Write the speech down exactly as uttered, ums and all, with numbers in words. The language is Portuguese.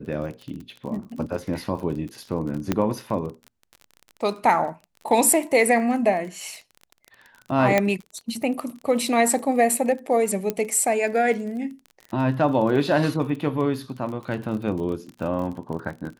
dela aqui, tipo, ó, uma das minhas favoritas, pelo menos. Igual você falou. Total. Com certeza é uma das. Ai, Ai, amigo, a gente tem que continuar essa conversa depois. Eu vou ter que sair agorinha. ai, tá bom. Eu já resolvi que eu vou escutar meu Caetano Veloso, então vou colocar aqui na